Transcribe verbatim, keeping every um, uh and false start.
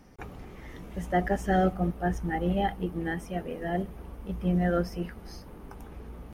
Está casado con Paz María Ignacia Vidal y tiene dos hijos.